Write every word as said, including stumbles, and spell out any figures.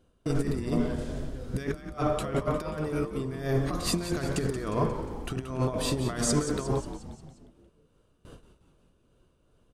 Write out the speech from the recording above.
이들이 내가 결박당한 일로 인해 확신을 갖게 되어 두려움 없이 말씀을 더욱